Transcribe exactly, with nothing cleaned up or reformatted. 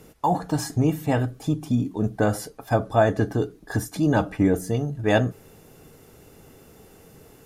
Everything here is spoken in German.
Auch das Nefertiti und das verbreitete Christina-Piercing werden